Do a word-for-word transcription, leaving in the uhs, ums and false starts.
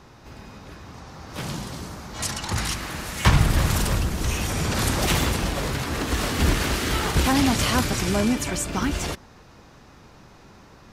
Can I not have but a moment's respite?